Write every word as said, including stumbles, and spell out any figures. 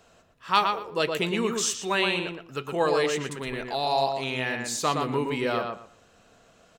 How, like, like, can, can you explain the correlation between it all and Sum the Movie Up